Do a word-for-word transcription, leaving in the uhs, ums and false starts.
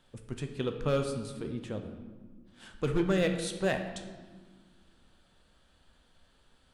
of particular persons for each other. But we may expect